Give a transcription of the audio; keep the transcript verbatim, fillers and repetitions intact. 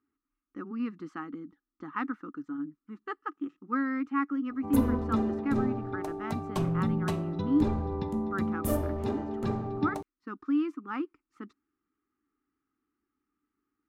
that we have decided to hyper-focus on. We're tackling everything from self-discovery to current events and adding our unique burnt out perfectionist twist, of course. So please like, subscribe.